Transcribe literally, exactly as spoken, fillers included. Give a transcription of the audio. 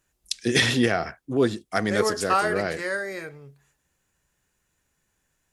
Yeah, well, y I mean, They that's were exactly tired of right. carrying